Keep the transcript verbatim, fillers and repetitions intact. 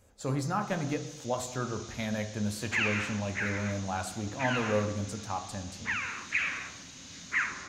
So he's not going to get flustered or panicked in a situation like they were in last week on the road against a top ten team.